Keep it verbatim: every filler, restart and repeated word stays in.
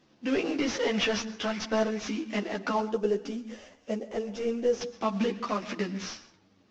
Doing this ensures transparency and accountability and engenders public confidence.